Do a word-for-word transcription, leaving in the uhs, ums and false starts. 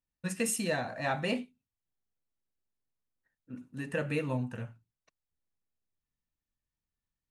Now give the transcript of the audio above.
Eu esqueci, a- é a B? Letra B, lontra.